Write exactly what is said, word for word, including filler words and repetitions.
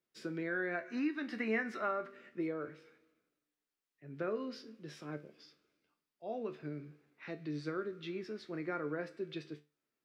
Samaria, even to the ends of the earth. And those disciples, all of whom had deserted Jesus when he got arrested just a